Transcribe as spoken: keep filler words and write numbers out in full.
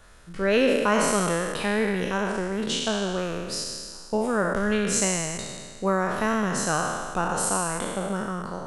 Brave Icelander carried me out of the reach of the waves, over a burning sand, where I found myself by the side of my uncle.